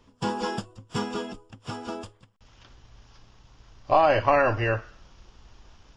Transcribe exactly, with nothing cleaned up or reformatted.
Hi, Hiram here.